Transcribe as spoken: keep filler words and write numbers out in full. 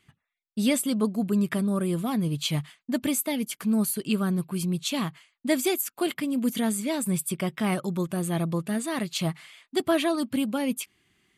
Если бы губы Никанора Ивановича, да приставить к носу Ивана Кузьмича, да взять сколько-нибудь развязности, какая у Балтазара Балтазарыча, да, пожалуй, прибавить